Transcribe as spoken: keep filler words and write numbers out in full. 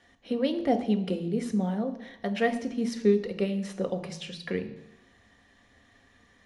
He winked at him gaily, smiled, and rested his foot against the orchestra screen.